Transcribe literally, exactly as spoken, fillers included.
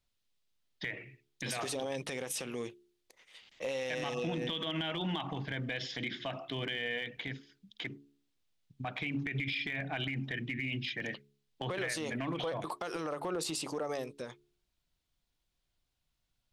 Sì, esatto. esclusivamente grazie a lui. Eh, ma appunto E... Donnarumma potrebbe essere il fattore che, che, ma che impedisce all'Inter di vincere. Quello sì, Potrebbe, non lo que- so. allora quello sì sicuramente.